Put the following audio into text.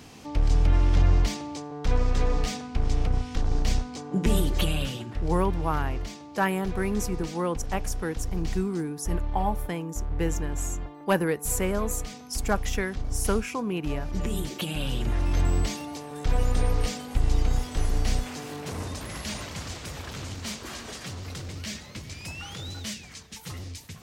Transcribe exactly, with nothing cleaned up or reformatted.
The Game. Worldwide, Diane brings you the world's experts and gurus in all things business. Whether it's sales, structure, social media. The Game.